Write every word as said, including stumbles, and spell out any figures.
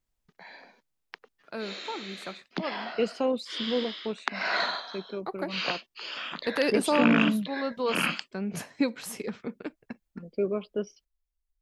Uh, pode, isso acho que pode. Eu só uso cebola roxa. Sei que estou a okay. perguntar. Eu, te, eu só uso cebola doce, portanto, eu percebo. Eu gosto da cebola.